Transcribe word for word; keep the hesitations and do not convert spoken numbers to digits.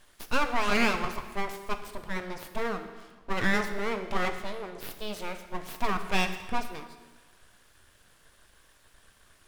Abraham was at first fixed upon this doom, where Ozma and Dorothy and the Skeezers were still first prisoners.